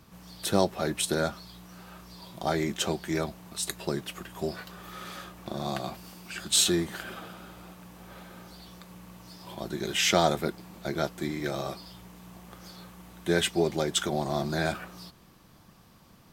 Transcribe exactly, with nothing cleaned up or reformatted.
tailpipes there. I eight Tokyo. That's the plate. It's pretty cool. Uh, as you can see, hard to get a shot of it. I got the uh, dashboard lights going on there.